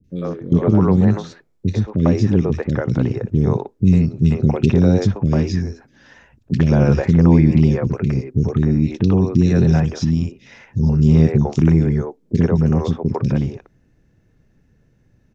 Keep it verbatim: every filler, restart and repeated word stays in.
Eh, Yo por lo menos esos países los descartaría. Yo en, en cualquiera de esos países, la verdad es que no viviría porque, porque vivir todos los días del año así, con nieve, con frío, yo creo que no lo soportaría.